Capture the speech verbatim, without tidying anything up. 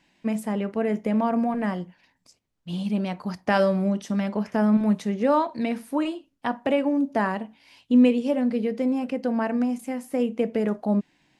Me salió por el tema hormonal. Mire, me ha costado mucho, me ha costado mucho. Yo me fui a preguntar y me dijeron que yo tenía que tomarme ese aceite, pero con